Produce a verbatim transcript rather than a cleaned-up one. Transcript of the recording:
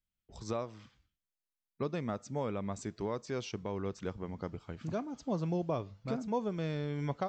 אוכזב, לא יודע אם מעצמו, אלא מהסיטואציה שבה הוא לא הצליח במכבי חיפה. גם מעצמו, זה מעורבב. מעצמו ומכבי